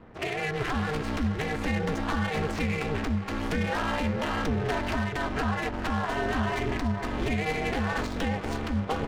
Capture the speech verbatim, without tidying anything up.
In Hand, wir sind ein Team, füreinander, keiner bleibt allein. Jeder Schritt und